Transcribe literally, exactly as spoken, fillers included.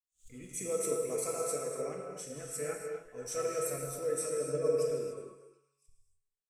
Iritzi batzuk plazaratzerakoan sinatzea ausardia zantzua izaten dela uste dut.